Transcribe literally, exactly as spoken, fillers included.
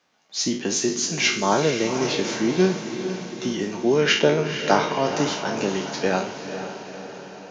Sie besitzen schmale längliche Flügel, die in Ruhestellung dachartig angelegt werden.